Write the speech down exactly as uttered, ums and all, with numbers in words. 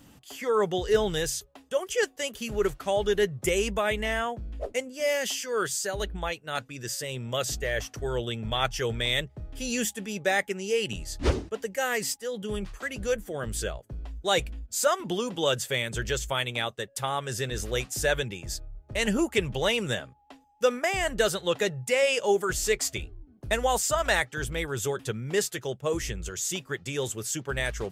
curable illness, don't you think he would have called it a day by now? And yeah, sure, Selleck might not be the same mustache-twirling macho man he used to be back in the eighties, but the guy's still doing pretty good for himself. Like, some Blue Bloods fans are just finding out that Tom is in his late seventies, and who can blame them? The man doesn't look a day over sixty. And while some actors may resort to mystical potions or secret deals with supernatural